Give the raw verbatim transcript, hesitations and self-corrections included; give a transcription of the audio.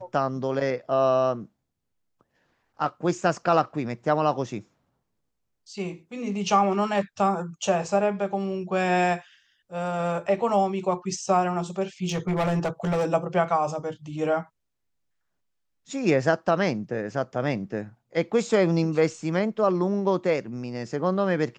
portandole uh, a questa scala qui, mettiamola così. Sì, quindi diciamo non è ta- cioè sarebbe comunque eh, economico acquistare una superficie equivalente a quella della propria casa, per dire. Sì, esattamente, esattamente. E questo è un investimento a lungo termine, secondo me, perché